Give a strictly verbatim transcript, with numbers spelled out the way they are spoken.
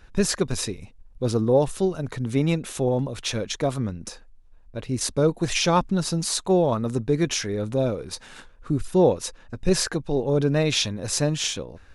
Episcopacy was a lawful and convenient form of church government, but he spoke with sharpness and scorn of the bigotry of those who thought episcopal ordination essential